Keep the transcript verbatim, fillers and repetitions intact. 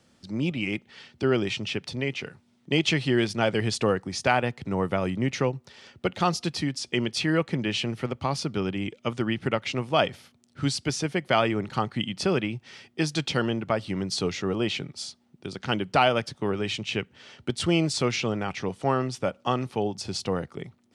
mediate the relationship to nature. Nature here is neither historically static nor value neutral, but constitutes a material condition for the possibility of the reproduction of life, whose specific value and concrete utility is determined by human social relations. There's a kind of dialectical relationship between social and natural forms that unfolds historically.